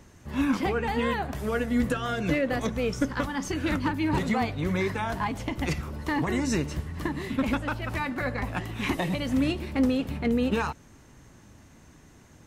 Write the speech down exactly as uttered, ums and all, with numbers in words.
Check what that have you out. What have you done? Dude, that's a beast. I want to sit here and have you have did a you, bite. You made that? I did. What is it? It's a Shipyard burger. It is meat and meat and meat. Yeah.